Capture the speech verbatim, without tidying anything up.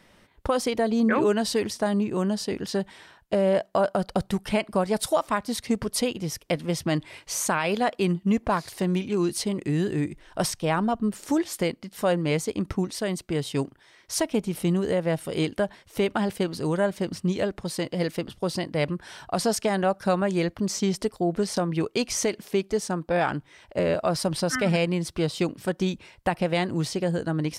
Prøv at se, der er lige en jo. ny undersøgelse, der er en ny undersøgelse, øh, og, og, og du kan godt. Jeg tror faktisk hypotetisk, at hvis man sejler en nybagt familie ud til en øde ø, og skærmer dem fuldstændigt for en masse impulser og inspiration, så kan de finde ud af at være forældre, femoghalvfems, otteoghalvfems, nioghalvfems procent af dem, og så skal jeg nok komme og hjælpe den sidste gruppe, som jo ikke selv fik det som børn, øh, og som så skal mm. have en inspiration, fordi der kan være en usikkerhed, når man ikke